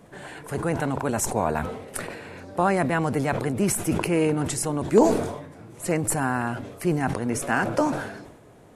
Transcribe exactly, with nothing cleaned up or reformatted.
frequentano quella scuola. Poi abbiamo degli apprendisti che non ci sono più, senza fine apprendistato.